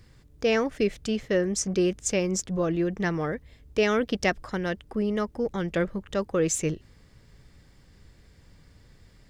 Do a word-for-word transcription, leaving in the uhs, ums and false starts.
তেওঁ fifty films date changed Bollywood নামৰ তেওঁৰ কিতাপখনত কুইনকো অন্তৰ্ভুক্ত কৰিছিল।